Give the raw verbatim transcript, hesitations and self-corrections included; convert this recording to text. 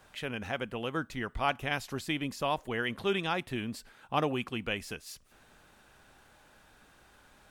and have it delivered to your podcast receiving software, including iTunes, on a weekly basis.